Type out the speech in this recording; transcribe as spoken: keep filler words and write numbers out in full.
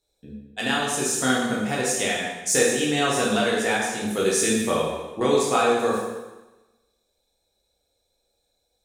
Analysis firm Competoscan says emails and letters asking for this info rose by over